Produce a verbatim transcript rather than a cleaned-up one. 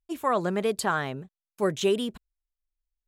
for a limited time. For J D